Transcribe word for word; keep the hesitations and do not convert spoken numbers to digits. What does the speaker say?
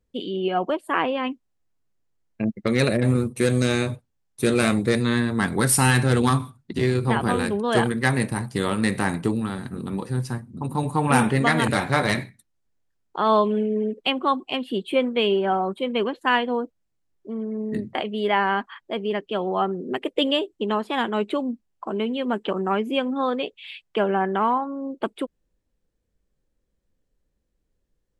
thị ờ, website ấy anh. À, có nghĩa là em chuyên ờ, chuyên làm trên ờ, mảng website thôi đúng không? Chứ không Dạ phải vâng, là đúng rồi chung ạ. trên các nền tảng, chỉ có nền tảng chung là là mỗi website. Không không không làm trên các Vâng ạ. nền tảng khác em. Ờm, em không, em chỉ chuyên về ờ, chuyên về website thôi. Ừm, tại vì là tại vì là kiểu ờm, marketing ấy thì nó sẽ là nói chung, còn nếu như mà kiểu nói riêng hơn ấy, kiểu là nó tập trung